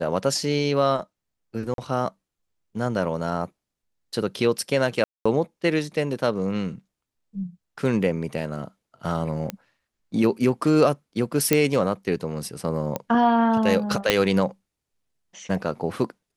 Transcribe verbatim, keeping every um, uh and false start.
だから私は、うどん派、なんだろうな、ちょっと気をつけなきゃと思ってる時点で多分、うん。訓練みたいな、あの、よ、抑あ、抑制にはなってると思うんですよ。その、偏、ああ、偏りの、なんかこう、ふ、